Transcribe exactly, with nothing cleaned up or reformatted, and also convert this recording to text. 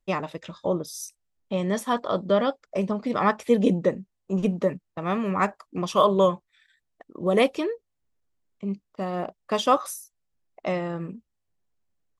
على فكرة خالص. هي الناس هتقدرك، انت ممكن يبقى معاك كتير جدا جدا تمام ومعاك ما شاء الله، ولكن انت كشخص آم،